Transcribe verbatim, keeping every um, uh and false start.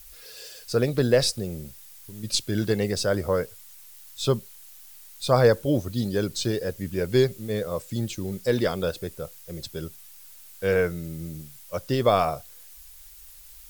Så længe belastningen på mit spil, den ikke er særlig høj, så, så har jeg brug for din hjælp til, at vi bliver ved med at fintune alle de andre aspekter af mit spil. Øhm, og det var,